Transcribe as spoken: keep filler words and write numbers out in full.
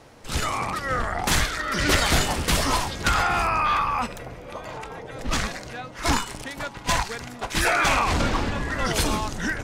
King of Godwin.